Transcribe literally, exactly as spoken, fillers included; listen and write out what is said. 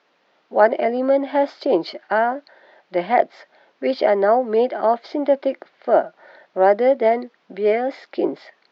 One element has changed are the hats, which are now made of synthetic fur rather than bear skins.